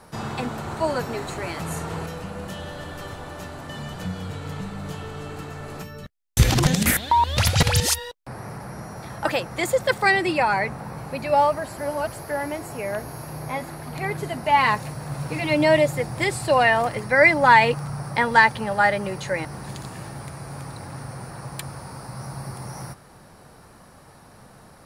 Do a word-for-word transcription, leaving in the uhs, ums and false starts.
and full of nutrients. Okay, this is the front of the yard. We do all of our soil experiments here. As compared to the back, you're going to notice that this soil is very light and lacking a lot of nutrients.